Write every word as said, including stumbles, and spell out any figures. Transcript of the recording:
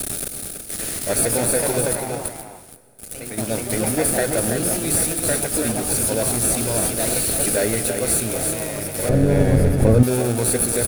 Você consegue colocar. Não, tem duas cartas muito e cinco cartas coringa. Você coloca em cima lá. Que daí é tipo assim, ó. Quando você fizer